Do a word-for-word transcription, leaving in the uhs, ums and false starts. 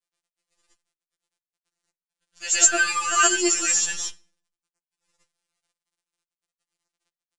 Ты же что, не слышишь?